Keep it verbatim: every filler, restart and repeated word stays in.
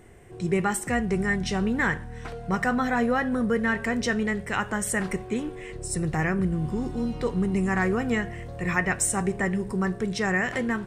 dibebaskan dengan jaminan. Mahkamah Rayuan membenarkan jaminan ke atas Sam Keting sementara menunggu untuk mendengar rayuannya terhadap sabitan hukuman penjara enam